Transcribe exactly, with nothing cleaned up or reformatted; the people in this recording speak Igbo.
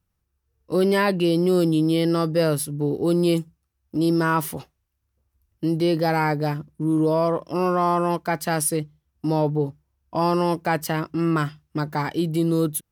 onye a ga-enye onyinye Nobels bụ onye n'ime afọ ndị gara aga rụrụ ọrụ ọrụ kachasị ma ọ bụ ọrụ kacha mma maka ịdị n'otu.